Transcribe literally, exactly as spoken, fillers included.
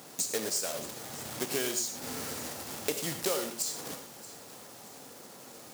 in the cell. Because if you don't,